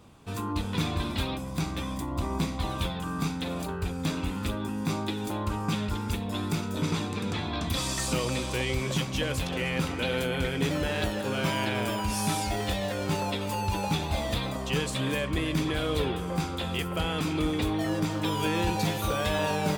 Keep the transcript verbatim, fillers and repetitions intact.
Some things you just can't learn in math class. Just let me know if I'm moving too fast.